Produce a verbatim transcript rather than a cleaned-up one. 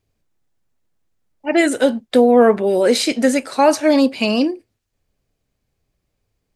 That is adorable. Is she, does it cause her any pain?